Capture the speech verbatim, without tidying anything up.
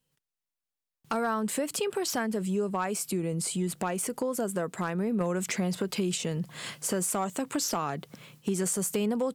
Around fifteen percent of U of I students use bicycles as their primary mode of transportation, says Sarthak Prasad. He's a sustainable